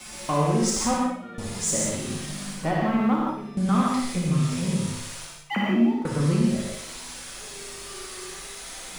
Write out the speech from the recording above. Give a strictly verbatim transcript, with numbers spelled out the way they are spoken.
Always tell, said he, that my luck not in my aim. I never believe it.